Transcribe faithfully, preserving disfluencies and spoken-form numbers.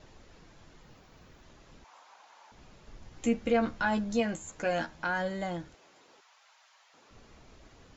Ты прям агентская алле.